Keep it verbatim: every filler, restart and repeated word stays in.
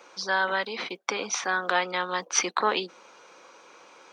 rizaba rifite insanganyamatsiko